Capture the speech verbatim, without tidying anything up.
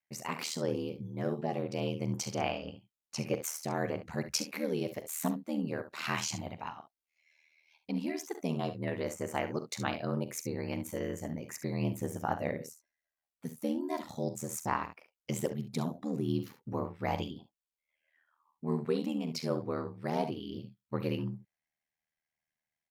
There's actually no better day than today to get started, particularly if it's something you're passionate about. And here's the thing I've noticed as I look to my own experiences and the experiences of others. The thing that holds us back is that we don't believe we're ready. We're waiting until we're ready. We're getting